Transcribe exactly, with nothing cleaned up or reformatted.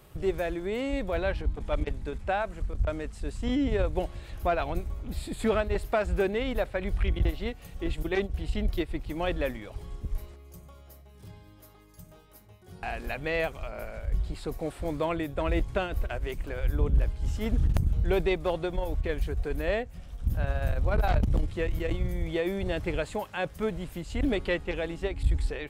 d'évaluer, voilà, je ne peux pas mettre de table, je ne peux pas mettre ceci. Euh, bon, voilà, on, sur un espace donné, il a fallu privilégier et je voulais une piscine qui effectivement ait de l'allure. La mer euh, qui se confond dans les, dans les teintes avec l'eau de la piscine, le débordement auquel je tenais, euh, voilà, donc il y, y, y a eu une intégration un peu difficile mais qui a été réalisée avec succès.